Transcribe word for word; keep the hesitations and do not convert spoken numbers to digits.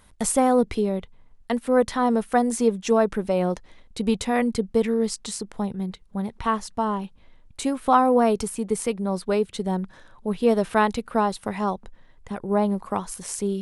A sail appeared, and for a time a frenzy of joy prevailed, to be turned to bitterest disappointment when it passed by, too far away to see the signals waved to them or hear the frantic cries for help that rang across the sea.